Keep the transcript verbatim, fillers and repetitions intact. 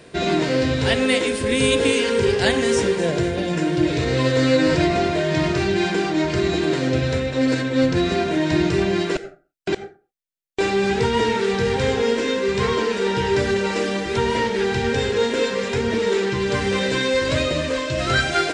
أنا إفريقي أنا سوداني